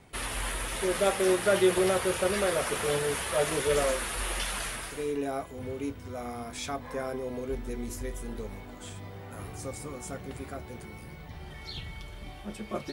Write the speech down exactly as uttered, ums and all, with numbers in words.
Dacă da de vânat ăsta, nu mai lasă până ajunge la... Treilea a murit la șapte ani, a murit de mistreț în Domnul Coș. Da, s-a sacrificat pentru mine. Face parte